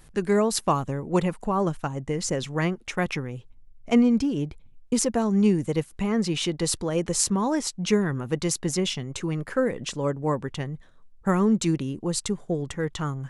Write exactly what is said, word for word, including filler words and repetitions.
The girl's father would have qualified this as rank treachery, and indeed, Isabel knew that if Pansy should display the smallest germ of a disposition to encourage Lord Warburton, her own duty was to hold her tongue.